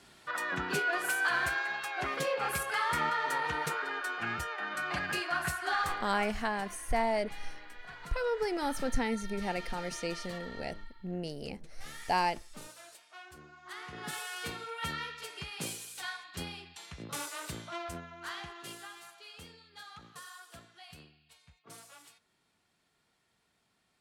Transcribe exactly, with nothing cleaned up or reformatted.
I have said probably multiple times if you've had a conversation with me that